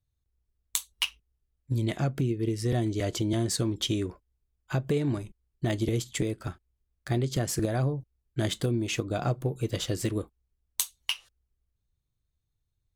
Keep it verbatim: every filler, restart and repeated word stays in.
Nyine apu ibiri z'erangi ya kinyaatsi omu kiibo. Apu emwe nagiraho ekicweka kandi ekyasigaraho nakita omu maisho ga apu etashazirweho.